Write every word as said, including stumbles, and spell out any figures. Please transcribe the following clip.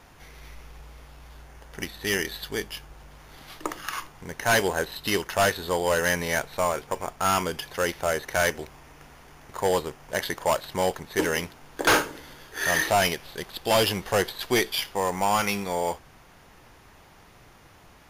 Pretty serious switch. And the cable has steel traces all the way around the outside. It's proper armoured three-phase cable. The cores are actually quite small considering. So I'm saying it's explosion-proof switch for a mining or